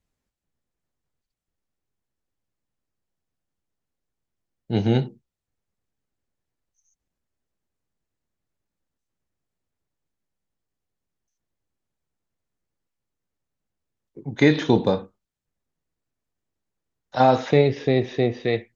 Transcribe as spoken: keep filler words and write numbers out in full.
Uhum. O quê? Desculpa. Ah, sim, sim, sim, sim.